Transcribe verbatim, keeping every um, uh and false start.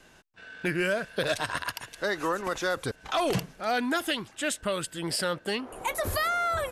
Hey, Gordon, what you up to? Oh, uh, nothing. Just posting something. It's a phone!